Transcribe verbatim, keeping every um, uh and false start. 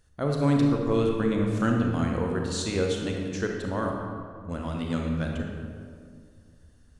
I was going to propose bringing a friend of mine over to see us make the trip tomorrow, went on the young inventor.